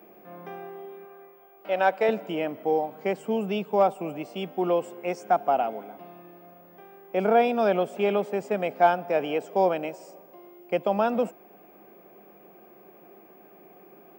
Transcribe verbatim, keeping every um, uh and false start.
En aquel tiempo, Jesús dijo a sus discípulos esta parábola. El reino de los cielos es semejante a diez jóvenes que tomando